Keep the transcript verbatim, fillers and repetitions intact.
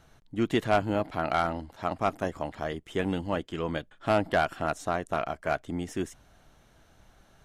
อยู่ที่ท่าเรือผางอ่างทางภาคใต้ของไทยเพียงหนึ่งร้อยกิโลเมตรห่างจากหาดทรายตากอากาศที่มีชื่อ